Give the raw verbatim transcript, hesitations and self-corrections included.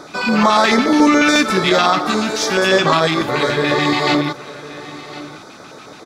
mai mult de atât ce mai vrei.